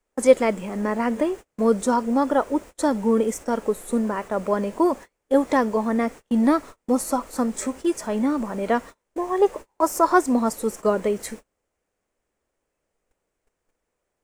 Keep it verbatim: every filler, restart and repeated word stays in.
बजेटलाई ध्यानमा राख्दै म जगमग र उच्च गुणस्तरको सुनबाट बनेको एउटा गहना किन्न म सक्षम छु कि छैन भनेर म अलिक असहज महसुस गर्दैछु।